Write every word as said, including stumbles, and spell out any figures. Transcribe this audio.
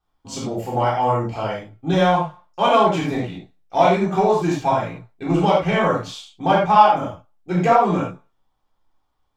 responsible for my own pain. Now, I know what you're thinking. I didn't cause this pain. It was my parents, my partner, the government.